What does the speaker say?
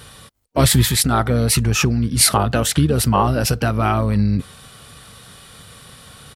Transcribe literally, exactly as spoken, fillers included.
Også hvis vi snakker situationen i Israel, der jo skete også meget. Altså, der var jo en